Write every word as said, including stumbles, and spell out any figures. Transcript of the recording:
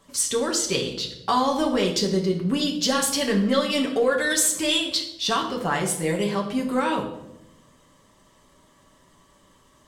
store stage, all the way to the did we just hit a million orders stage. Shopify's there to help you grow.